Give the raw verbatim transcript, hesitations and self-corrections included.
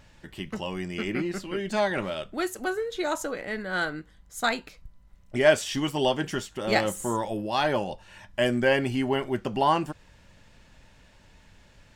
Or Kid Chloe in the eighties? What are you talking about? Was, wasn't she also in um, Psych? Yes, she was the love interest uh, yes. for a while. And then he went with the blonde. For-